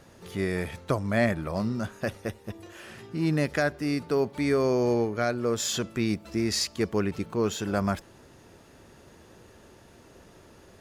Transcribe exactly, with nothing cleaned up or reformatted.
Και το μέλλον είναι κάτι το οποίο ο Γάλλος ποιητής και πολιτικός Λαμαρτίν